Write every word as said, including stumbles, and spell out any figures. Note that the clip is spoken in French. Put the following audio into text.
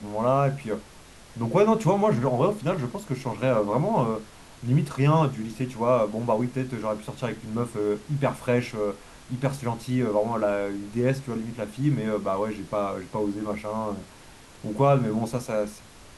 ce moment-là. Et puis, euh, donc, ouais, non, tu vois, moi, je, en vrai, au final, je pense que je changerais euh, vraiment euh, limite rien du lycée, tu vois. Bon, bah oui, peut-être j'aurais pu sortir avec une meuf euh, hyper fraîche, euh, hyper gentille, euh, vraiment la, une déesse, tu vois, limite la fille, mais euh, bah ouais, j'ai pas, j'ai pas osé, machin, euh, ou quoi, mais bon, ça, ça,